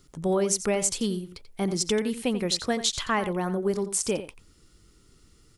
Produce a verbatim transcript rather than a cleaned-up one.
The boy's breast heaved, and his dirty fingers clenched tight around the whittled stick.